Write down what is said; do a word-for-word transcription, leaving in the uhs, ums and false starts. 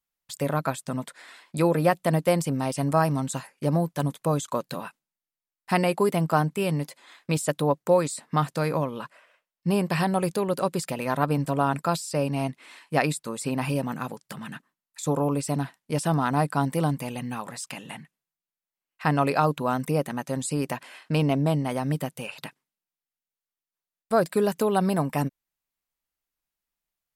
rakastunut, juuri jättänyt ensimmäisen vaimonsa ja muuttanut pois kotoa. Hän ei kuitenkaan tiennyt, missä tuo pois mahtoi olla. Niinpä hän oli tullut opiskelijaravintolaan kasseineen ja istui siinä hieman avuttomana, surullisena ja samaan aikaan tilanteelle naureskellen. Hän oli autuaan tietämätön siitä, minne mennä ja mitä tehdä. Voit kyllä tulla minun kämppään.